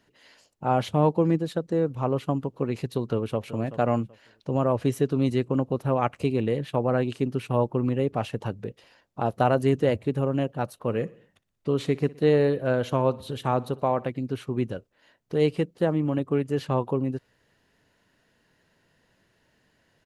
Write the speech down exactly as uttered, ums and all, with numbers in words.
আর সহকর্মীদের সাথে ভালো সম্পর্ক রেখে চলতে হবে সবসময়, কারণ তোমার অফিসে তুমি যে কোনো কোথাও আটকে গেলে সবার আগে কিন্তু সহকর্মীরাই পাশে থাকবে। আর তারা যেহেতু একই ধরনের কাজ করে, তো সেক্ষেত্রে আহ, সহজ সাহায্য পাওয়াটা কিন্তু সুবিধার। তো এই ক্ষেত্রে আমি মনে করি যে সহকর্মীদের